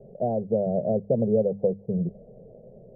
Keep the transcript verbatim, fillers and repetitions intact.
as uh, as some of the other folks seem to.